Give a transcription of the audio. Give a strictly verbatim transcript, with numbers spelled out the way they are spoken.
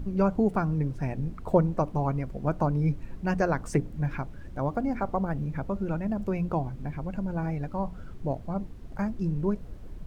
ยอดผู้ฟัง หนึ่งแสน คนต่อตอนเนี่ยผมว่าตอนนี้น่าจะหลักสิบนะครับแต่ว่าก็เนี่ยครับประมาณนี้ครับก็คือเราแนะนำตัวเองก่อนนะครับว่าทำอะไรแล้วก็บอกว่าอ้างอิงด้วย